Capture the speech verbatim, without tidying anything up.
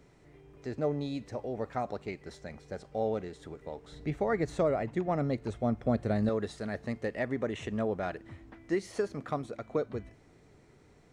There's no need to overcomplicate this thing. That's all it is to it, folks. Before I get started, I do want to make this one point that I noticed, and I think that everybody should know about it. This system comes equipped with